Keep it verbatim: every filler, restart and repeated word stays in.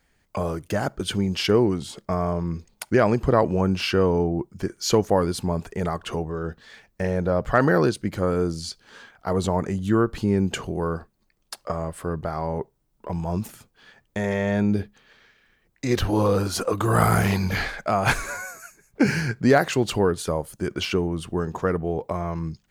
A gap between shows. Um, yeah, I only put out one show th- so far this month in October. And uh, primarily it's because I was on a European tour uh, for about a month. And it was a grind. Uh, the actual tour itself, the, the shows were incredible. Um,